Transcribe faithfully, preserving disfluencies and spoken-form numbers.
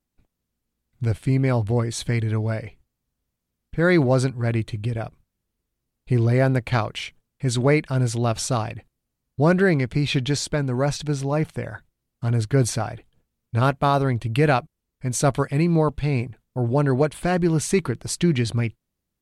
The female voice faded away. Perry wasn't ready to get up. He lay on the couch, his weight on his left side, wondering if he should just spend the rest of his life there, on his good side, not bothering to get up and suffer any more pain or wonder what fabulous secret the Stooges might